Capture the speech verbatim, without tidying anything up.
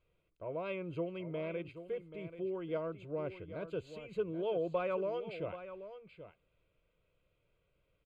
The Lions only managed fifty-four yards rushing. That's a season low by a long shot.